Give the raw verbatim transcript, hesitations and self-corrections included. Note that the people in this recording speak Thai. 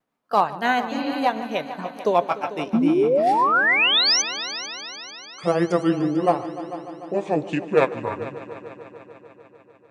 ก่อนหน้านี้ยังเห็นทำตัวปกติดีใครจะไปรู้ล่ะว่าเขาคิดแบบนั้น